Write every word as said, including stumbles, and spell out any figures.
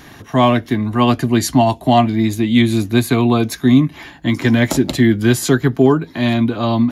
product in relatively small quantities that uses this OLED screen and connects it to this circuit board, and um,